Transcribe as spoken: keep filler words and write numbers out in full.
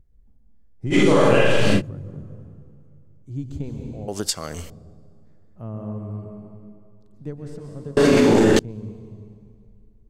He's our best. He came all the time. Um, there were some other people that came